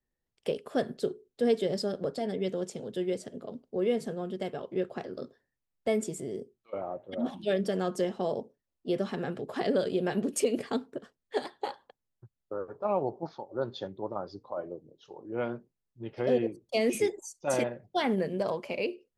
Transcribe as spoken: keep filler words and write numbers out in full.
给困住，就会觉得说我赚的越多钱我就越成功，我越成功就代表我越快乐，但其实对啊对啊，很多人赚到最后也都还蛮不快乐，也蛮不健康的。对，当然我不否认钱多当然是快乐没错，因为你可呃，以钱是去钱在万能的，OK？